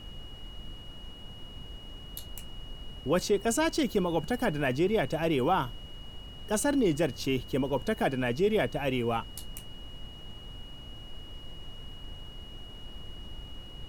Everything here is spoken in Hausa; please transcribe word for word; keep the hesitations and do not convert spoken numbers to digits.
Wace ƙasa ce ke makwabtaka da Najeriya ta Arewa? Ƙasar Nijar ce ke makwabtaka da Najeriya ta Arewa.